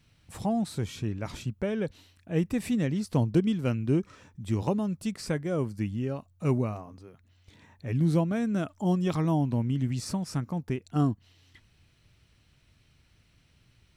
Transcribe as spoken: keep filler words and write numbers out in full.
France, chez l'Archipel, a été finaliste en deux mille vingt-deux du Romantic Saga of the Year Awards. Elle nous emmène en Irlande en mille huit cent cinquante et un.